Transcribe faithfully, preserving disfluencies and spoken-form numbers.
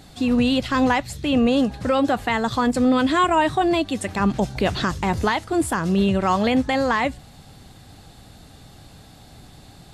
ทีวีทางไลฟ์สตรีมมิ่งรวมกับแฟนละครจำนวนห้าร้อยคนในกิจกรรมอกเกือบหักแอบไลฟ์คุณสามีร้องเล่นเต้นไลฟ์